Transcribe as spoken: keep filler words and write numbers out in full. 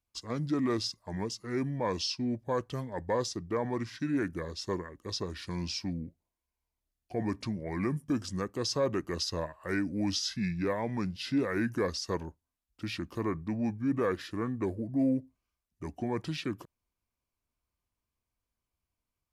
Los Angeles a matsayin masu fatan a ba su damar shirya gasar a ƙasashensu. Kwamitin Olympics na ƙasa da ƙasa I O C ya amince a yi gasar ta shekarar dubu biyu da ashirin da hudu da kuma ta shekarar